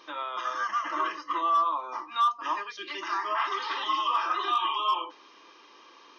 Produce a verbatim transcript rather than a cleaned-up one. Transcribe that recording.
Euh, l'histoire. Euh... Non, c'est secret d'histoire.